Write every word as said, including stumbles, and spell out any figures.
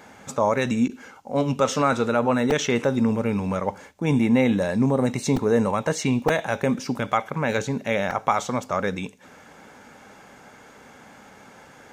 storia di un personaggio della Bonelli a scelta di numero in numero. Quindi nel numero venticinque del novantacinque su Ken Parker Magazine è apparsa una storia di